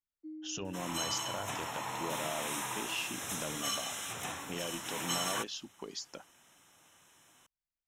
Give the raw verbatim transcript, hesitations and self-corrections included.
Sono ammaestrati a catturare i pesci da una barca e a ritornare su questa.